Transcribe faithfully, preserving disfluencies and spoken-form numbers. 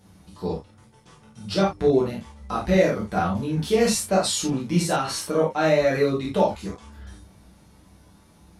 Giappone, aperta un'inchiesta sul disastro aereo di Tokyo.